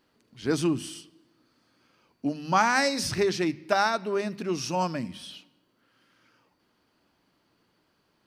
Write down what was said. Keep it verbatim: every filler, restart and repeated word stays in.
Jesus, o mais rejeitado entre os homens,